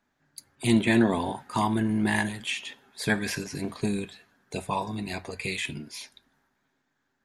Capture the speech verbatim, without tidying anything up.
In general, common managed services include the following applications.